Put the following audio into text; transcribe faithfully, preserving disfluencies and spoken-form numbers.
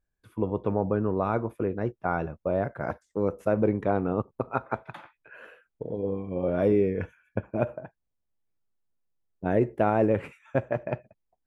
Tu falou, vou tomar um banho no lago. Eu falei, na Itália. Qual é, cara? Pô, tu sabe brincar, não. Pô, aí, na Itália.